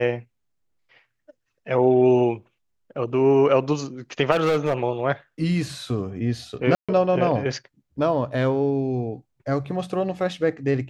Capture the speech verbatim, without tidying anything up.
É, é o. É o do. É o dos. Que tem vários dedos na mão, não é? Isso, isso. Eu, Não, não, não, é, não. esse- Não, é o. É o que mostrou no flashback dele,